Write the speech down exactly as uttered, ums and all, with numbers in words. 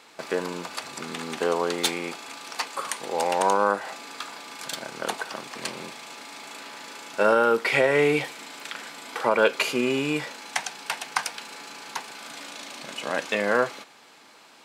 I've been Billy Core. Uh, no company. Okay. Product key. That's right there.